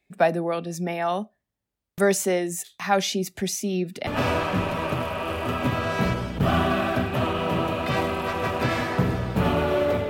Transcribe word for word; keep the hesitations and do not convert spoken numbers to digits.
by the world as male versus how she's perceived.